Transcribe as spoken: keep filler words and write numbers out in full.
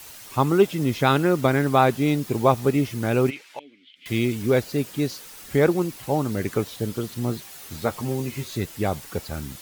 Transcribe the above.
حملٕچ نشانہٕ بنن واجیٚنۍ تٔرۄہُ ؤرِش میلوری اووَن چھِ یوٗ ایس اے کِس فیئرون تھرون میڈیکل سینٹرَس منٛز زخمَو نِش صحت یاب گژھان۔